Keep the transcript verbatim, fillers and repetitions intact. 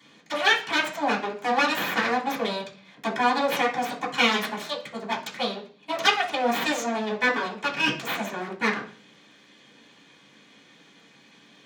For half past eleven the last salad was made, the golden circles of the pies were heaped with whipped cream, and everything was sizzling and bubbling, but ought to sizzle and bubble.